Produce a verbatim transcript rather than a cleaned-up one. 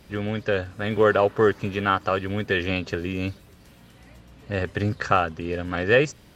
De muita... Vai engordar o porquinho de Natal de muita gente ali, hein? É brincadeira, mas é isso.